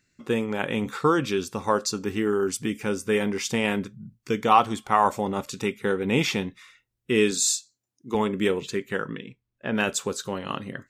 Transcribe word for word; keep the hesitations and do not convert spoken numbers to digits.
thing that encourages the hearts of the hearers because they understand the God who's powerful enough to take care of a nation is going to be able to take care of me. And that's what's going on here.